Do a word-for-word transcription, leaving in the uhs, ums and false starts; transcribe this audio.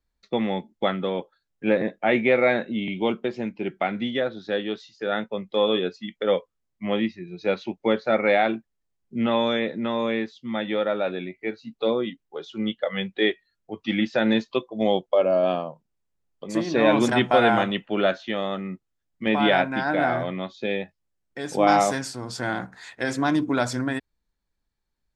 como cuando le, hay guerra y golpes entre pandillas, o sea, ellos sí se dan con todo y así, pero como dices, o sea, su fuerza real no, no es mayor a la del ejército y pues únicamente utilizan esto como para, no sí, sé, no, algún o sea, tipo para, de manipulación mediática o no sé. Es wow. más eso, o sea, es manipulación mediática.